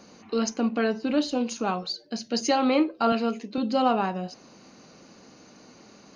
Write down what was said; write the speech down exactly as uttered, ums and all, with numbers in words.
Les temperatures són suaus, especialment a les altituds elevades.